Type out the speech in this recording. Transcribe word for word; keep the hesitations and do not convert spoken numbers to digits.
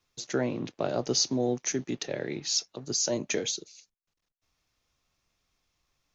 is drained by other small tributaries of the Saint Joseph.